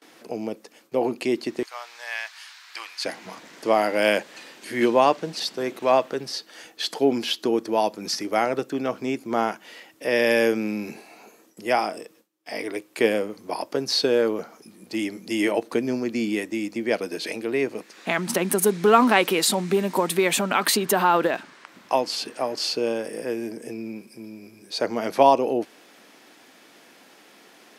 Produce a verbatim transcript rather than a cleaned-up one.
Om het nog een keertje te gaan uh, doen, zeg maar. Het waren uh, vuurwapens, streekwapens, stroomstootwapens, die waren er toen nog niet. Maar uh, ja, eigenlijk uh, wapens uh, die, die je op kunt noemen, die, die, die werden dus ingeleverd. Herms denkt dat het belangrijk is om binnenkort weer zo'n actie te houden. Als, als uh, een, een, zeg maar een vader over